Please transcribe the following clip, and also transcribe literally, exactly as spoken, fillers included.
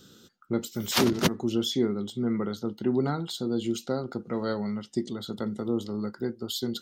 L'abstenció i recusació dels membres del tribunal s'ha d'ajustar al que preveu l'article setanta-dos del decret dos-cents